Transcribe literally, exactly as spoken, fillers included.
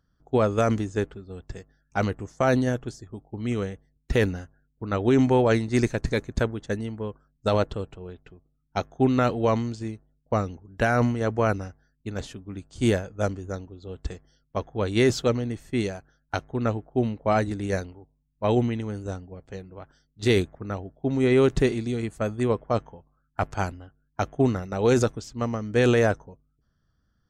kwa dhambi zetu zote. Ametufanya tusihukumiwe tena. Kuna wimbo wa Injili katika kitabu cha nyimbo za watoto wetu. Hakuna uamuzi kwangu, damu ya Bwana inashughulikia dhambi zangu zote. Kwa kuwa Yesu amenifia, hakuna hukumu kwa ajili yangu. Waumini wenzangu wapendwa, je, kuna hukumu yoyote iliyohifadhiwa kwako? Hapana, hakuna. Naweza kusimama mbele yako